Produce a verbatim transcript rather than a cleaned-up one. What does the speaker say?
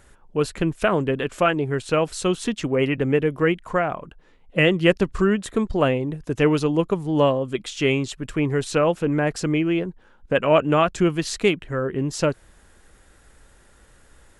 was confounded at finding herself so situated amid a great crowd, and yet the prudes complained that there was a look of love exchanged between herself and Maximilian that ought not to have escaped her in such